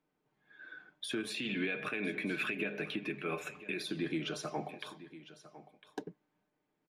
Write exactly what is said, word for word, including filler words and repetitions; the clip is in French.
Ceux-ci lui apprennent qu'une frégate a quitté Perth et se dirige à sa rencontre.